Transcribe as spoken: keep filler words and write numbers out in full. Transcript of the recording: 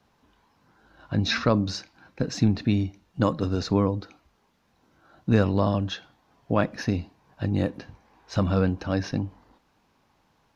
and shrubs that seem to be not of this world. They are large, waxy, and yet somehow enticing.